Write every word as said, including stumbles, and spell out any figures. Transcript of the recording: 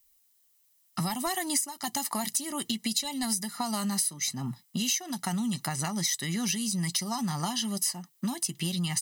Варвара несла кота в квартиру и печально вздыхала о насущном. Еще накануне казалось, что ее жизнь начала налаживаться, но теперь не